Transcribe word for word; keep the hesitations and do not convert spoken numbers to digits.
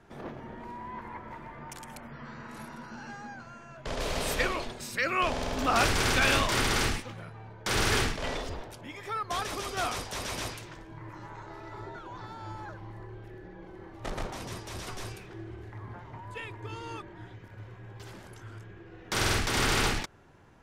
せろせろ、マジかよ。右から回り込むんだ。